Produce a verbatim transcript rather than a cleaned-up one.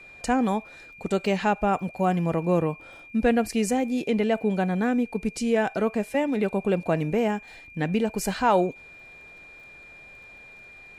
tano kutokea hapa mkoani Morogoro. Mpendwa msikilizaji, endelea kuungana nami kupitia Rock F M iliyoko kule mkoani Mbeya, na bila kusahau